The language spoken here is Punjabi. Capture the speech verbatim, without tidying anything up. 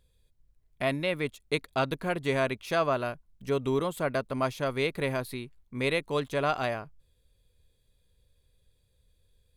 ਐਨੇ ਵਿੱਚ ਇੱਕ ਅਧਖੜ ਜਿਹਾ ਰਿਕਸ਼ਾ ਵਾਲਾ, ਜੋ ਦੂਰੋਂ ਸਾਡਾ ਤਮਾਸ਼ਾ ਵੇਖ ਰਿਹਾ ਸੀ, ਮੇਰੇ ਕੋਲ ਚਲਾ ਆਇਆ.